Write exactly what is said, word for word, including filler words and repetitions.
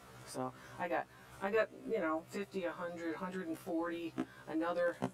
So I got, I got, you know, fifty, a hundred, a hundred forty, another